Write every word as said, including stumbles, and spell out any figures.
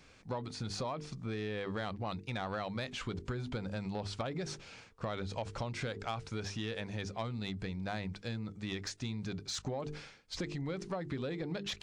Robertson's side for their round one N R L match with Brisbane in Las Vegas. Crichton's off contract after this year and has only been named in the extended squad. Sticking with rugby league, and Mitch